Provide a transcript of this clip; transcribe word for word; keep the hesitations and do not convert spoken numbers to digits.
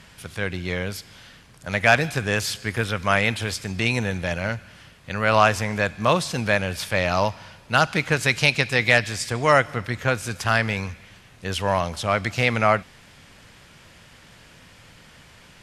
for thirty years. And I got into this because of my interest in being an inventor and realizing that most inventors fail, not because they can't get their gadgets to work, but because the timing is wrong. So I became an art